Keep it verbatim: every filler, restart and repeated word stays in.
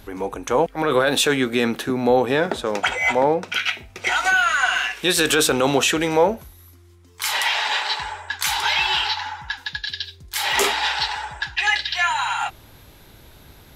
remote control. I'm gonna go ahead and show you game two mode here. So mode. This is just a normal shooting mode.